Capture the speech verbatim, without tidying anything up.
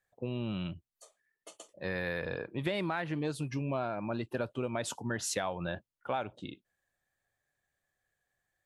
com... É, me vem a imagem mesmo de uma, uma literatura mais comercial, né? Claro que